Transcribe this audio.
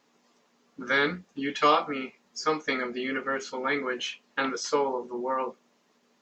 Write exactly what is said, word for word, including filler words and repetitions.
Then you taught me something of the universal language and the soul of the world.